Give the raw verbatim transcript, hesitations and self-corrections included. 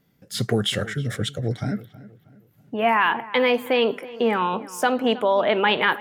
support structure the first couple of times. Yeah. And I think, you know, some people, it might not